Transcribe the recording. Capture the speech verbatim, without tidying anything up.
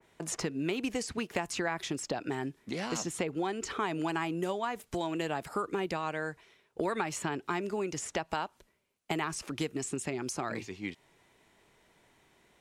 To maybe this week, that's your action step, men. Yeah. Is to say one time when I know I've blown it, I've hurt my daughter or my son, I'm going to step up and ask forgiveness and say, I'm sorry. It's a huge